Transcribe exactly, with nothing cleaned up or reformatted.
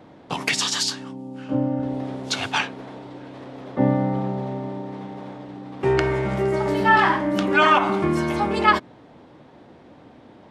넘게 찾았어요. 제발. 성민아! 성민아! 성민아!